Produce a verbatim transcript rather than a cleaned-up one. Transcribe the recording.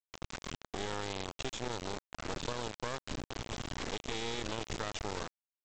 We are in Kitchener, McFarland Park, aka Mount Trashmore.